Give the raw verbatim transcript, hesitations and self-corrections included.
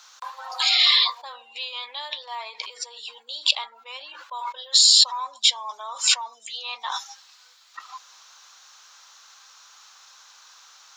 The Wiener Lied is a unique and very popular song genre from Vienna.